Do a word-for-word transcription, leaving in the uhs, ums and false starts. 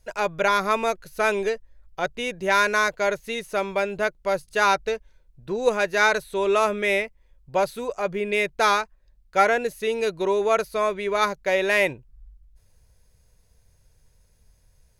अब्राहमक सङ्ग अति ध्यानाकर्षी सम्बन्धक पश्चात दू हजार सोलहमे बसु अभिनेता करण सिंह ग्रोवरसँ विवाह कयलनि।